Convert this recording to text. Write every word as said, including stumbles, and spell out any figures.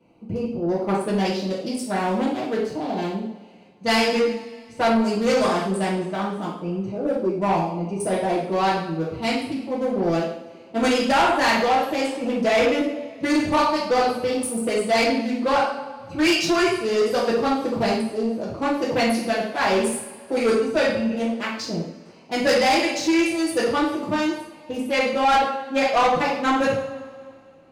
people across the nation of Israel. When they return, David suddenly realises that he's done something terribly wrong and disobeyed God, and he repents before the Lord. And when he does that, God says to him, David, through the prophet, God speaks and says, David, you've got three choices of the consequences, of consequences you're going to face for your disobedient action. And so David chooses the consequence. He says, God, yeah, I'll take number